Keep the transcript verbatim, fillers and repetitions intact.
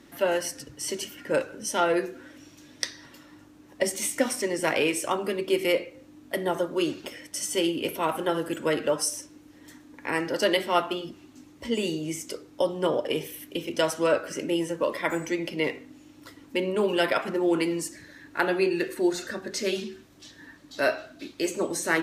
first certificate. So as disgusting as that is, I'm going to give it another week to see if I have another good weight loss. And I don't know if I'd be pleased or not if, if it does work, because it means I've got to carry on drinking it. I mean, normally I get up in the mornings and I really look forward to a cup of tea, but it's not the same.